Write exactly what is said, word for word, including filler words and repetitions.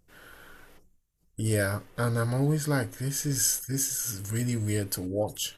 Yeah, and I'm always like, this is this is really weird to watch.